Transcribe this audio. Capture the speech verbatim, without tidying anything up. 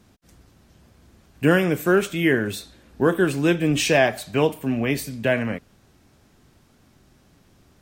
During the first years, workers lived in shacks built from wasted dynamite.